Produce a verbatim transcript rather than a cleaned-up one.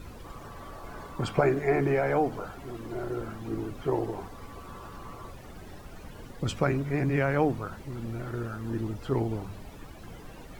was playing Andy Iova. And, uh, we would throw, uh, was playing Andy Iova. And, uh, we would throw uh,